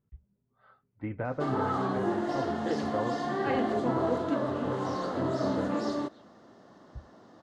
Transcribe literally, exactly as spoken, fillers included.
The Babin language and others developed